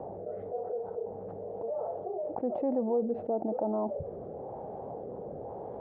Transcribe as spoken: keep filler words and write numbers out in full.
включи любой бесплатный канал